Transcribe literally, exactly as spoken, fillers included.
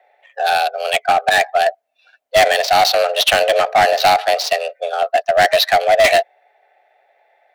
uh, the one that called back. But yeah, man, it's awesome. I'm just trying to do my part in this offense, and you know, let the records come with it.